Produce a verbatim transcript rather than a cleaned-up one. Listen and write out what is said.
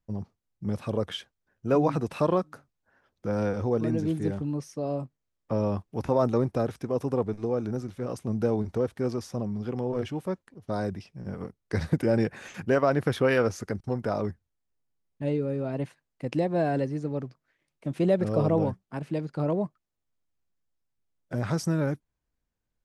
تمام. ما يتحركش. لو مم. واحد اتحرك ده هو اللي ولا ينزل بينزل في فيها. النص، اه. اه، وطبعا لو انت عرفت بقى تضرب اللي هو اللي نازل فيها اصلا ده وانت واقف كده زي الصنم من غير ما هو يشوفك، فعادي. كانت يعني لعبة عنيفة شوية بس كانت ممتعة قوي. ايوه ايوه عارفها، كانت لعبة لذيذة برضو. كان في لعبة اه كهربا، والله. عارف لعبة كهربا؟ انا حاسس ان انا